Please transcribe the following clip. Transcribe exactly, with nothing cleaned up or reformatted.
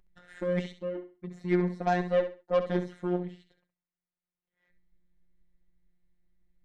fürchten bzw. Gottesfurcht.